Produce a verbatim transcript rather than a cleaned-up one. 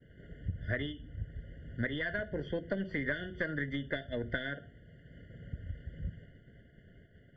हरि मर्यादा पुरुषोत्तम श्री रामचंद्र जी का अवतार